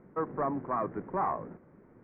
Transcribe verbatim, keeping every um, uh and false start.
from cloud to cloud.